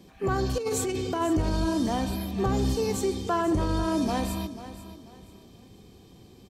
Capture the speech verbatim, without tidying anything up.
Monkeys eat bananas, monkeys eat bananas.